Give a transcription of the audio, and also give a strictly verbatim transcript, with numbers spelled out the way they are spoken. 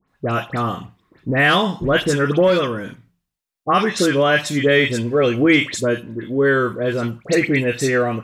dot com. Now, let's enter the boiler room. Obviously, the last few days and really weeks, but we're, as I'm taping this here on the